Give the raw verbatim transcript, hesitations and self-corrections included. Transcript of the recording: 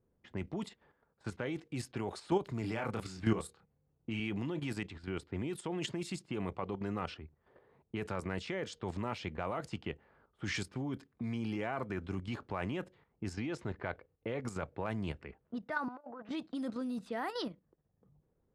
путь состоит из трёхсот миллиардов звезд. И многие из этих звезд имеют солнечные системы, подобные нашей. И это означает, что в нашей галактике существуют миллиарды других планет, известных как экзопланеты. И там могут жить инопланетяне?